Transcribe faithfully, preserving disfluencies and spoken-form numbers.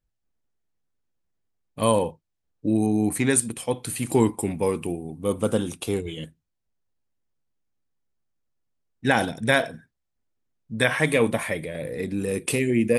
اه، وفي ناس بتحط فيه كركم برضو ب- بدل الكاري يعني. لا لا، ده ده حاجة وده حاجة. الكاري ده